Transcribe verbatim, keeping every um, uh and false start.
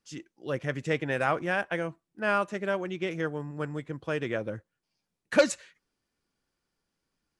like, have you taken it out yet? I go, no, nah, I'll take it out when you get here, when, when we can play together. Cause